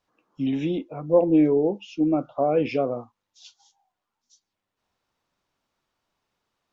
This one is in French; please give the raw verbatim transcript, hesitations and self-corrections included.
Il vit à Bornéo, Sumatra et Java.